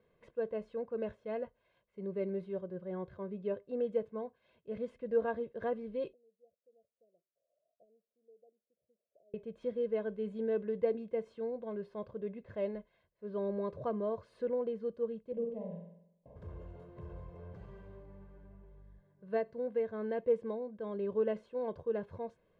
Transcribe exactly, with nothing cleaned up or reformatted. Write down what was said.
exploitation commerciale. Ces nouvelles mesures devraient entrer en vigueur immédiatement et risquent de raviver une guerre commerciale. Un missile balistique russe a été tiré vers des immeubles d'habitation dans le centre de l'Ukraine, faisant au moins trois morts selon les autorités locales. Va-t-on vers un apaisement dans les relations entre la France